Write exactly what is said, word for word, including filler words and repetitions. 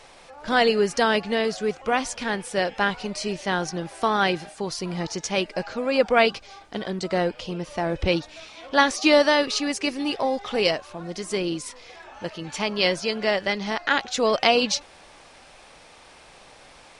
Kylie was diagnosed with breast cancer back in two thousand five, forcing her to take a career break and undergo chemotherapy. Last year, though, she was given the all clear from the disease. Looking ten years younger than her actual age,